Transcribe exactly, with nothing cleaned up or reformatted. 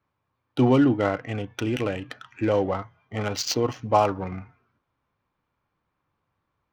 Tuvo lugar en el Clear Lake, Iowa, en el Surf Ballroom.